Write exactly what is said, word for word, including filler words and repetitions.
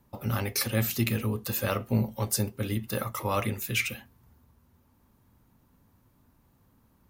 haben eine kräftige rote Färbung und sind beliebte Aquarienfische.